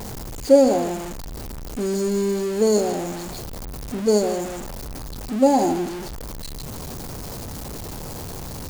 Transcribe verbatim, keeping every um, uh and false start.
there, there, there, then.